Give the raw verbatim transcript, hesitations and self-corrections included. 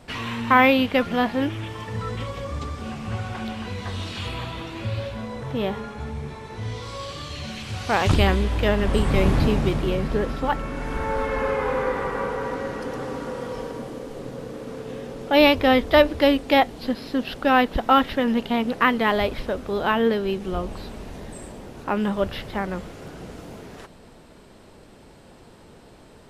Hari ke belakang. Yeah. Right, okay, I'm gonna be doing two videos, looks like. Oh yeah guys, don't forget to subscribe to Archer the King and Alex Football and Louis Vlogs on the Hodge channel.